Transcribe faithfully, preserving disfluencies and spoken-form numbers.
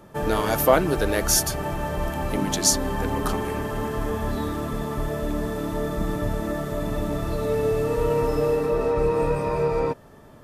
Now have fun with the next images that will come in.